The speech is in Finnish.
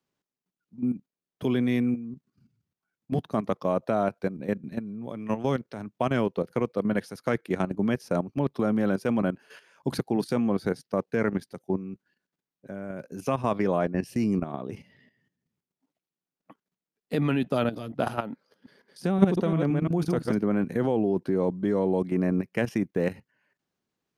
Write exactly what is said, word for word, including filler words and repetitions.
tuli niin mutkan takaa tämä, että en, en, en, en ole voinut tähän paneutua, että katsotaan meneekö tässä kaikki ihan niin kuin metsään, mutta mulle tulee mieleen semmoinen, onko se kuullut semmoisesta termistä kuin äh, zahavilainen signaali? En mä nyt ainakaan tähän. Se on tämmöinen, muistaakseni tämmöinen evoluutiobiologinen käsite,